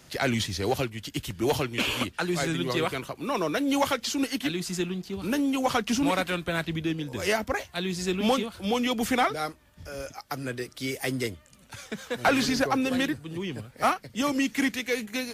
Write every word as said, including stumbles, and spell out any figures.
ci Aliou Cissé waxal ñu ci équipe bi waxal ñu ci Aliou Cissé luñ ci wax non non nañ ñu waxal ci suñu équipe Aliou Cissé luñ ci wax nañ ñu waxal ci suñu moo raté woon penalty bi deux mille deux et après Aliou Cissé luñ ci wax moo yóbbu final am na de kii ay njeñ Aliou Cissé am na mérite ah yow mi critiquer